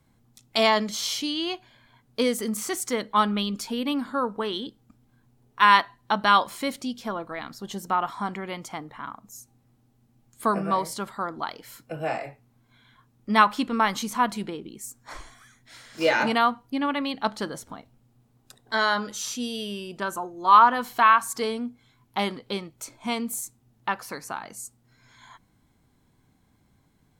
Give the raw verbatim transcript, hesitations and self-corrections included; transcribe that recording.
And she is insistent on maintaining her weight at about fifty kilograms, which is about one hundred ten pounds, for okay. most of her life. Okay. Now, keep in mind, she's had two babies. Yeah. You know? You know what I mean? Up to this point. Um, she does a lot of fasting and intense exercise.